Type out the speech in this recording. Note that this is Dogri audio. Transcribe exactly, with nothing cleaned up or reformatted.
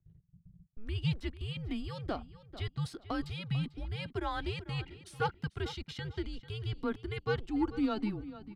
मिगी जकीन नेईं होंदा जे तुस अजें बी उ'नें पुराने ते सख्त प्रशिक्षण तरीकें गी बरतने पर जोर देआ दे ओ।